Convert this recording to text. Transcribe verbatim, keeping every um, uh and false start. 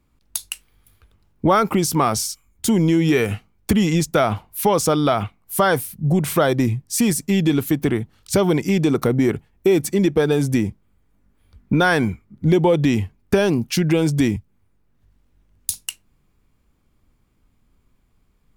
one Christmas, two New Year, three Easter, four Salah, five Good Friday, six Eid al-Fitr, seven Eid al-Kabir, eight Independence Day, nine Labor Day, ten Children's Day,